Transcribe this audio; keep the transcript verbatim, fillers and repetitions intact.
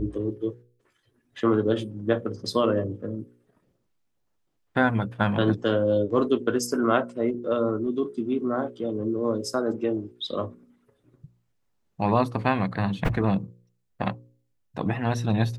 انت برضه عشان ما نبقاش بيحصل خسارة يعني فاهم. فاهمك فاهمك. فانت برضه الباريستا اللي معاك هيبقى له دور كبير معاك يعني ان هو يساعدك جامد بصراحة. والله يا اسطى فاهمك، انا عشان كده. طب احنا مثلا يا اسطى